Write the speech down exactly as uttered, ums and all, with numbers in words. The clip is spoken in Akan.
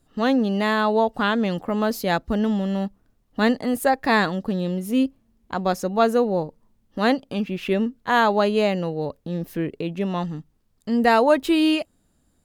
wɔn nyinaa wɔ Kwame Nkrumah suapɔn mu no wɔn nsa kaa nkonyimdzi abɔsobɔdze wɔ wɔn nhwehwɛmu a wɔyɛɛ no wɔ mfir edwuma ho. Ndawɔtwe yi